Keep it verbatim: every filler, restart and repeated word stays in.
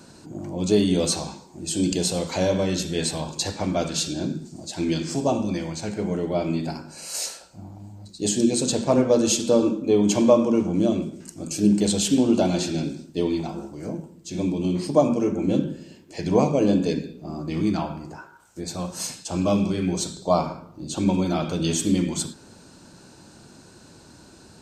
어제에 이어서 예수님께서 가야바의 집에서 재판받으시는 장면 후반부 내용을 살펴보려고 합니다. 예수님께서 재판을 받으시던 내용 전반부를 보면 주님께서 신문을 당하시는 내용이 나오고요. 지금 보는 후반부를 보면 베드로와 관련된 내용이 나옵니다. 그래서 전반부의 모습과 전반부에 나왔던 예수님의 모습,